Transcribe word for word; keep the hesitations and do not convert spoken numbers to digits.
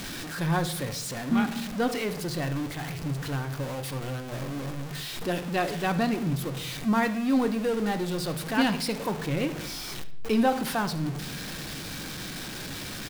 gehuisvest zijn. Maar dat even terzijde, want ik ga echt niet klagen over... Uh, uh, daar, daar, daar ben ik niet voor. Maar die jongen die wilde mij dus als advocaat. Ja. Ik zeg, oké, okay, in welke fase moet ik...